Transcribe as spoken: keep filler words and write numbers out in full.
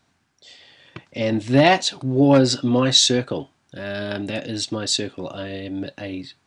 And that was my circle. Um, that is my circle. I'm a